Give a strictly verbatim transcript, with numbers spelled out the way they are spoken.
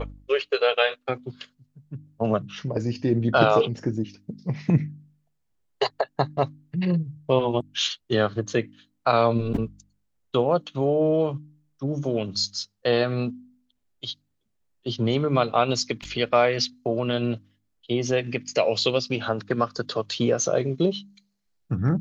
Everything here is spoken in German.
Früchte da reinpacken. Oh Mann. Schmeiße ich dem die Pizza Ähm, ins Gesicht. oh Mann. Ja, witzig. Ähm, dort, wo du wohnst, ähm, ich, ich nehme mal an, es gibt viel Reis, Bohnen, Käse. Gibt es da auch sowas wie handgemachte Tortillas eigentlich? Mhm.